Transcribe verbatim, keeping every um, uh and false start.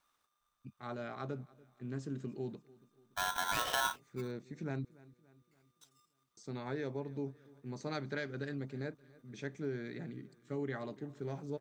على عدد الناس اللي في الأوضة. في في في الهندسة الصناعية برضو، المصانع بتراقب أداء الماكينات بشكل يعني فوري على طول في لحظة.